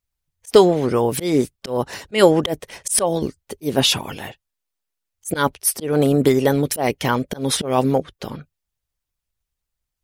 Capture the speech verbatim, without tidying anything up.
Stor och vit och med ordet sålt i versaler. Snabbt styr hon in bilen mot vägkanten och slår av motorn.